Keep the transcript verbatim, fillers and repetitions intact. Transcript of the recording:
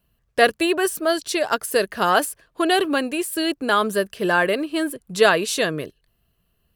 ترتیبس منٛز چھِ اکثر خاص ہُنَر مٔنٛدی سۭتۍ نامزد کھلاڑٮ۪ن ہٕنٛز جایہِ شٲمِل۔